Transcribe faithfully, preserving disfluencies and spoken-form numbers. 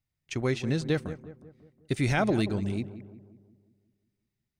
situation is different. If you have a legal need,